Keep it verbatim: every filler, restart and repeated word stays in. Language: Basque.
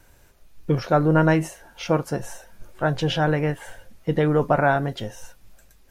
Euskalduna naiz sortzez, frantsesa legez eta europarra ametsez.